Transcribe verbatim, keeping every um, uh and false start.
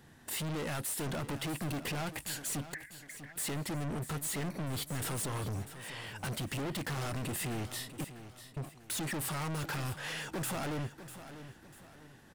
viele Ärzte und Apotheken geklagt, sie Patientinnen und Patienten nicht mehr versorgen. Antibiotika haben gefehlt, Psychopharmaka und vor allem